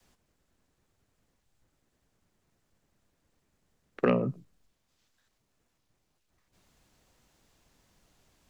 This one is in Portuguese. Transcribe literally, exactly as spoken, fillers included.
Pronto.